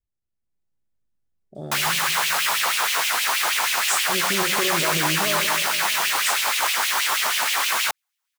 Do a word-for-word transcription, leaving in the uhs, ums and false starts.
어, 아니, 근데 그런 말이 이상,